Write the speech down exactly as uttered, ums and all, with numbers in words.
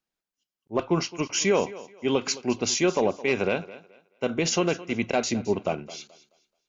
La construcció i l'explotació de la pedra també són activitats importants.